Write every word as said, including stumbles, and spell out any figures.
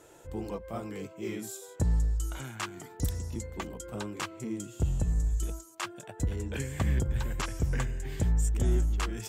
Bunga pange his. Bunga pange his. Skip.